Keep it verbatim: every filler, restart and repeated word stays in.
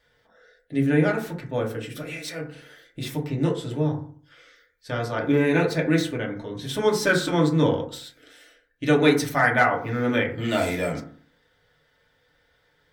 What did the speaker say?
And even though you had a fucking boyfriend, she was like, yeah, so he's fucking nuts as well. So I was like, yeah, you don't take risks with them cunts. If someone says someone's nuts, you don't wait to find out, you know what I mean? No, you don't.